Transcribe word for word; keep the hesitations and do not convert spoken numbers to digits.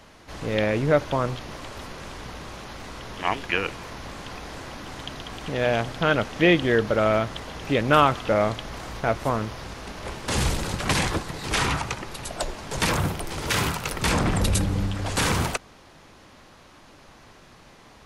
Yeah, you have fun. I'm good. Yeah, kind of figure, but uh, if you get knocked, uh, have fun.